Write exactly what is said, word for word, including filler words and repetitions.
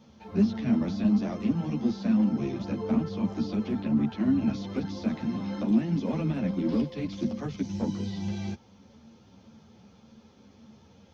This camera sends out inaudible sound waves that bounce off the subject and return in a split second. The lens automatically rotates with perfect focus.